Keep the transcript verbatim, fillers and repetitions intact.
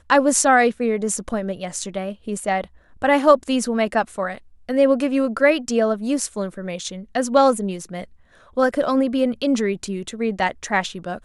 "I was sorry for your disappointment yesterday," he said, "but I hope these will make up for it, and they will give you a great deal of useful information as well as amusement, while it could only be an injury to you to read that trashy book."